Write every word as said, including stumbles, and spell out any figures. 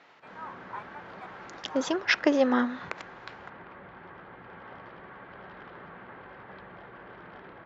Зимушка, зима.